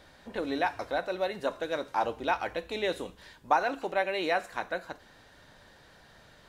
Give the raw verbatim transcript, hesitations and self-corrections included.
ठेवलेल्या अकरा तलवारी जप्त करत आरोपीला अटक केली असून बादल खोब्रागडे याच घातक